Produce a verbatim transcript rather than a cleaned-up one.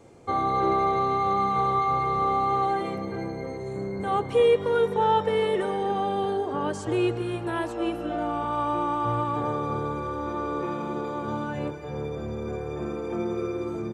The people far below are sleeping as we fly.